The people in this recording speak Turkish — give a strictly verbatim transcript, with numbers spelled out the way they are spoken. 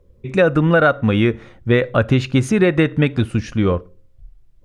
adımlar atmayı ve ateşkesi reddetmekle suçluyor.